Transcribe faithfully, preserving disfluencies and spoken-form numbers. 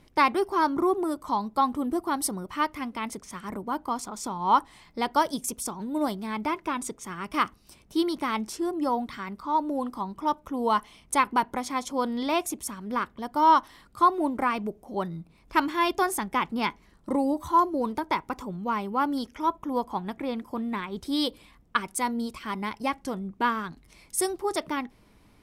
แต่ด้วยความร่วมมือของกองทุนเพื่อความเสมอภาคทางการศึกษาหรือว่ากสศและก็อีกสิบสองหน่วยงานด้านการศึกษาค่ะที่มีการเชื่อมโยงฐานข้อมูลของครอบครัวจากบัตรประชาชนเลขสิบสามหลักแล้วก็ข้อมูลรายบุคคลทำให้ต้นสังกัดเนี่ยรู้ข้อมูลตั้งแต่ปฐมวัยว่ามีครอบครัวของนักเรียนคนไหนที่อาจจะมีฐานะยากจนบ้างซึ่งผู้จัดการ